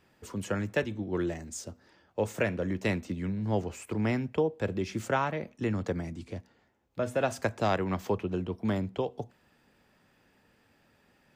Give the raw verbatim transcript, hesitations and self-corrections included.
funzionalità di Google Lens, offrendo agli utenti di un nuovo strumento per decifrare le note mediche. Basterà scattare una foto del documento o